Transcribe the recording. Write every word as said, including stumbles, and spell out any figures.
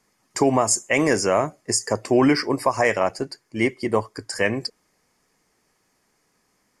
Thomas Engeser ist katholisch und verheiratet, lebt jedoch getrennt.